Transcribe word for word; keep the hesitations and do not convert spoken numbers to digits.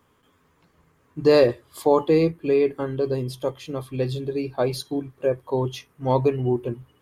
There, Forte played under the instruction of legendary high school prep coach Morgan Wootten.